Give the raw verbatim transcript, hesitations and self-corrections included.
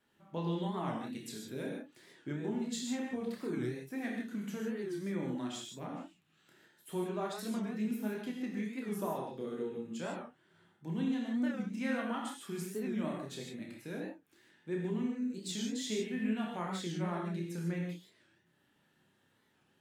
balonu haline getirdi. Ve bunun için hem politika üretti hem de kültürel eğitime yoğunlaştılar. Soylulaştırma dediğimiz hareketle büyük bir hız aldı böyle olunca. Bunun yanında bir diğer amaç turistleri New York'a çekmekti. Ve bunun için şehri Luna Park şehri haline getirmek